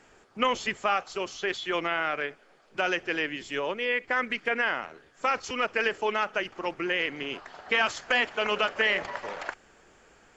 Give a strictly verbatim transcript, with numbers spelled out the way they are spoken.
Non si faccia ossessionare dalle televisioni e cambi canale. Faccia una telefonata ai problemi che aspettano da tempo.